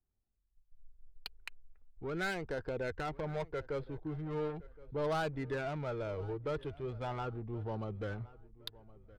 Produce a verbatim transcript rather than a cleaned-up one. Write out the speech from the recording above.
Wona ŋkeke ɖeka ƒe mɔkeke sukuviwo be woaɖi ɖe eme le hodotsotso zã la ɖuɖu vɔ megbe.